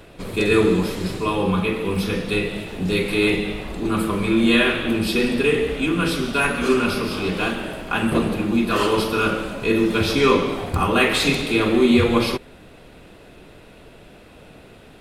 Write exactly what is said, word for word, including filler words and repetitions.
Quedeu-vos, sisplau, amb aquest concepte de que una família, un centre i una ciutat i una societat han contribuït a la vostra educació, a l'èxit que avui heu assolit.